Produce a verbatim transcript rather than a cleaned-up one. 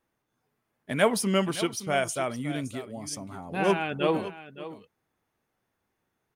And there were some memberships passed out, and you didn't get one somehow. Nah, we'll, no, we'll, nah, no.